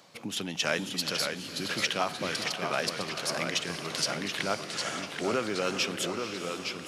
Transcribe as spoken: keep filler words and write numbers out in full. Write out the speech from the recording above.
Ich muss dann entscheiden, ist das wirklich strafbar, ist das beweisbar, wird das eingestellt, wird das angeklagt, oder wir werden schon zu, oder wir werden schon